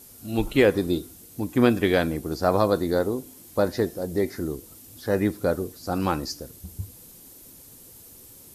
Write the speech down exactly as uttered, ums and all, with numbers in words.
ముఖ్య అతిథి ముఖ్యమంత్రి గారిని ఇప్పుడు సభాపతి గారు, పరిషత్ అధ్యక్షులు షరీఫ్ గారు సన్మానిస్తారు.